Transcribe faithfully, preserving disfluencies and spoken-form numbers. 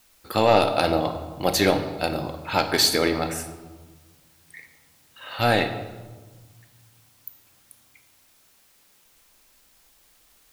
かは、あの、もちろん、あの、把握しております。はい。